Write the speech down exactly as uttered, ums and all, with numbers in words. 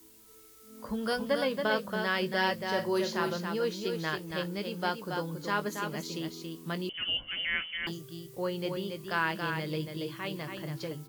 ꯈꯨꯡꯒꯪꯗ ꯂꯩꯕ ꯈꯨꯟꯅꯥꯏꯗ ꯖꯒꯣꯏ ꯁꯥꯕ ꯃꯤꯑꯣꯏꯁꯤꯡꯅ ꯊꯦꯡꯅꯔꯤꯕ ꯈꯨꯗꯣꯡꯆꯥꯕꯁꯤꯡ ꯑꯁꯤ ꯃꯅꯤꯄꯨꯔꯒꯤ ꯑꯣꯏꯅꯗꯤ ꯀꯥ ꯍꯦꯟꯅ ꯂꯩꯇꯦ ꯍꯥꯏꯅ ꯈꯟꯖꯩ꯫